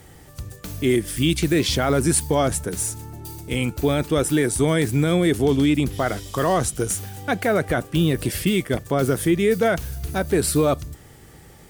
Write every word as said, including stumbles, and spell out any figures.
Evite deixá-las expostas. Enquanto as lesões não evoluírem para crostas, aquela capinha que fica após a ferida, a pessoa